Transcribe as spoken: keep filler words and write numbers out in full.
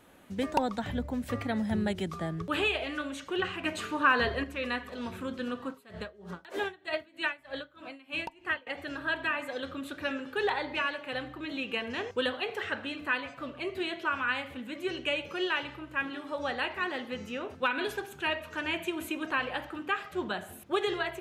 حبيت اوضح لكم فكرة مهمة جدا، وهي انه مش كل حاجة تشوفوها على الانترنت المفروض انكم تصدقوها. قبل ما نبدأ الفيديو عايزة اقول لكم ان هي دي تعليقات النهاردة. عايزة اقول لكم شكرا من كل قلبي على كلامكم اللي يجنن، ولو انتوا حابين تعليقكم انتوا يطلع معايا في الفيديو الجاي، كل اللي عليكم تعملوه هو لايك على الفيديو واعملوا سبسكرايب في قناتي وسيبوا تعليقاتكم تحت وبس. ودلوقتي